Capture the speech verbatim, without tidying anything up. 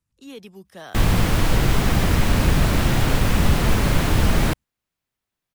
Ia dibuka.